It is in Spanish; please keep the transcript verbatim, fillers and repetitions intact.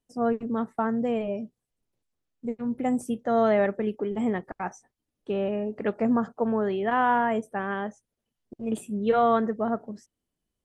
soy más fan de, de un plancito de ver películas en la casa, que creo que es más comodidad, estás en el sillón, te puedes acostar.